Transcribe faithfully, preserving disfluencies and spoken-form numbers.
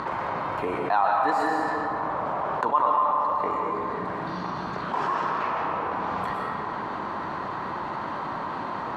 Okay, uh, this is the one on, okay.